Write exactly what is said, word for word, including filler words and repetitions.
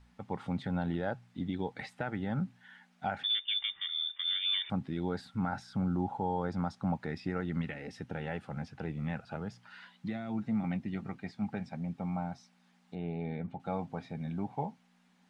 por funcionalidad y digo, está bien. Al final, te digo, es más un lujo, es más como que decir, oye, mira, ese trae iPhone, ese trae dinero, ¿sabes? Ya últimamente yo creo que es un pensamiento más eh, enfocado pues en el lujo